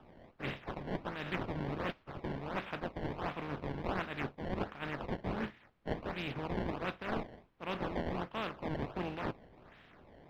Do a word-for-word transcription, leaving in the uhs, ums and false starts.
يستحقون بكم مواحدة أهل الله عن أبي صالح عن الحكم وأبي هريرة رضي الله عنه قال قال رسول الله